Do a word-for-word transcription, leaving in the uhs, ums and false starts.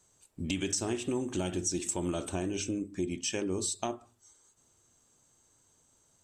Die Bezeichnung leitet sich vom lateinischen "pedicellus" ab.